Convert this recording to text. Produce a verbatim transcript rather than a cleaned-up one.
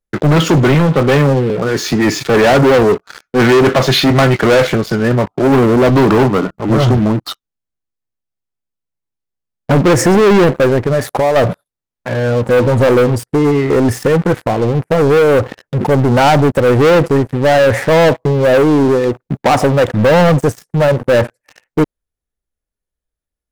com meu sobrinho também, um, esse, esse feriado, eu levei ele pra assistir Minecraft no cinema. Pô, ele adorou, velho. Eu gosto muito. Eu preciso ir, rapaz, aqui na escola. É, eu tenho alguns alunos que eles sempre falam, vamos fazer um combinado de trajeto, a gente vai ao shopping, aí passa no McDonald's, assiste Minecraft.